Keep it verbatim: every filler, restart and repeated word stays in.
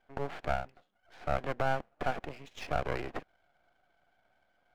گفتند سال بعد تحت هیچ شرایطی